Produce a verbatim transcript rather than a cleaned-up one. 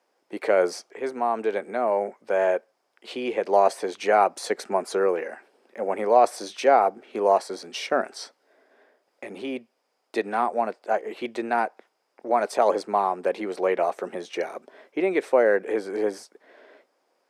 because his mom didn't know that he had lost his job six months earlier. And when he lost his job, he lost his insurance. And he did not want to, uh, he did not want to tell his mom that he was laid off from his job. He didn't get fired. His, his,